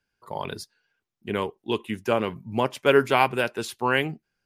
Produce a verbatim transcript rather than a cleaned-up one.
on is, you know, look, you've done a much better job of that this spring.